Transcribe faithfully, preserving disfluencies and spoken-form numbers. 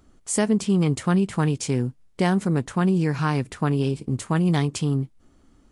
seventeen in twenty twenty-two, down from a twenty-year high of twenty-eight in twenty nineteen.